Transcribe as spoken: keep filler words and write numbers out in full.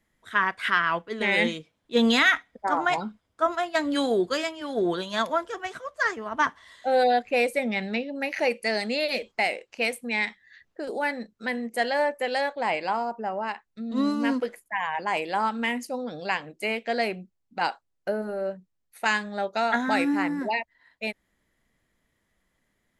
คาเท้าไปเลนะยอย่างเงี้ยหรอก็ไม่ก็ไม่ยังอยู่ก็ยังอยู่อะไรเงี้ยอ้วนก็ไม่เข้าใจว่าแบบเออเคสอย่างนั้นไม่ไม่เคยเจอนี่แต่เคสเนี้ยคืออ้วนมันจะเลิกจะเลิกหลายรอบแล้วอะอืมอืมมาปรึกษาหลายรอบมากช่วงหลังๆเจ๊ก็เลยแบบเออฟังแล้วก็อ่ปล่อยผ่านเพาราะว่า